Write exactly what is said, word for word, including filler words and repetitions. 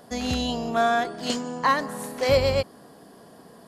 Sing my ing and say